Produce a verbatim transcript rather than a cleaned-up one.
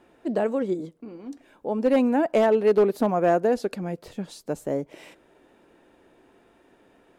Där vår hy. Mm. Och om det regnar eller är dåligt sommarväder så kan man ju trösta sig.